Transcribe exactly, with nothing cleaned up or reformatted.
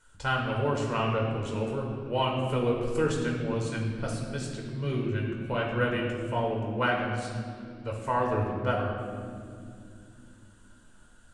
Time the horse roundup was over, Juan Philip Thurston was in pessimistic mood and quite ready to follow the wagons, the farther the better.